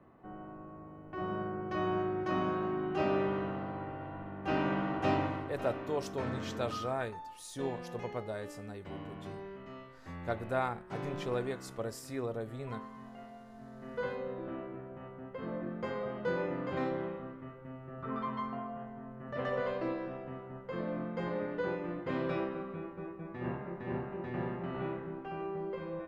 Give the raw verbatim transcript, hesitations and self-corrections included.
Это то, что уничтожает все, что попадается на его пути. Когда один человек спросил раввина,